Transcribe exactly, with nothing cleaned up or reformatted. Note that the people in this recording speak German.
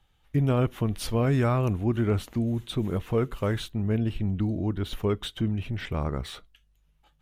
Innerhalb von zwei Jahren wurde das Duo zum erfolgreichsten männlichen Duo des volkstümlichen Schlagers.